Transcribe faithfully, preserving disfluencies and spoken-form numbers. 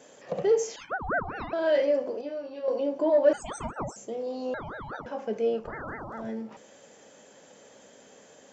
This uh, you you you you go overseas, sleep half a day gone.